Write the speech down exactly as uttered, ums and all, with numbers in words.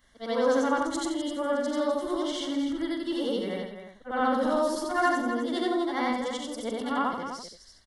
When there was an opportunity for a deal of foolish and imprudent behavior, but on the whole surprisingly little in addition to in office,